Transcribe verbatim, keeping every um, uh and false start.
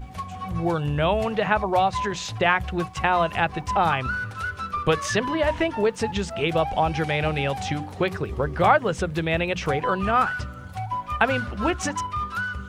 were known to have a roster stacked with talent at the time. But simply, I think Whitsitt just gave up on Jermaine O'Neal too quickly, regardless of demanding a trade or not. I mean, Whitsitt's